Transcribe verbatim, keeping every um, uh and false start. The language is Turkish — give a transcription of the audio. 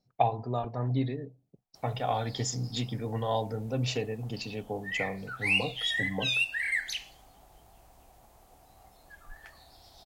algılardan biri sanki ağrı kesici gibi bunu aldığında bir şeylerin geçecek olacağını ummak, ummak.